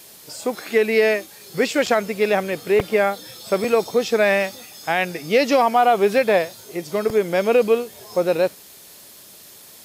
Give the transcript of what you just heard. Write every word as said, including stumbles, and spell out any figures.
सुख के लिए, विश्व शांति के लिए हमने प्रे किया, सभी लोग खुश रहें। एंड ये जो हमारा विजिट है, it's going to be memorable for the rest